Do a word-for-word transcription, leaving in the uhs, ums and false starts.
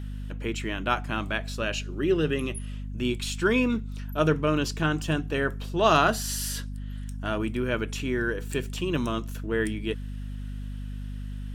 at patreon.com backslash reliving the extreme. Other bonus content there, plus uh, we do have a tier at fifteen a month where you get